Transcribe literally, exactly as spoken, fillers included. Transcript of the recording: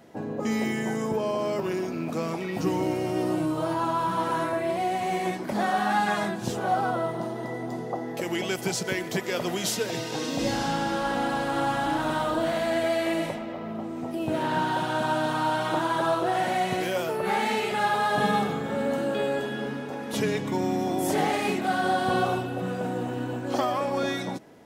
You are in control. You are in control. Can we lift this name together? We say, Yahweh, Yahweh, yeah. Reign over, take over, take over.